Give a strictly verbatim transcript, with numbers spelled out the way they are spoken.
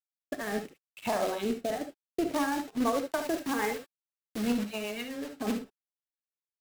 as Caroline said, because most of the time we do some